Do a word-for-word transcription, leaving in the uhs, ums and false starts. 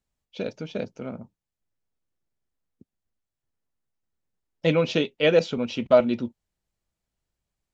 Certo, certo, no, no. E non c'è e adesso non ci parli tu